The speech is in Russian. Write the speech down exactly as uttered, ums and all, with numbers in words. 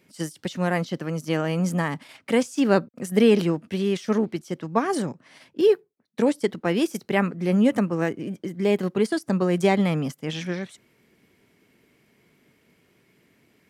Почему я раньше этого не сделала, я не знаю. Красиво с дрелью пришурупить эту базу и трость эту повесить. Прям для нее там было, для этого пылесоса там было идеальное место. Я же уже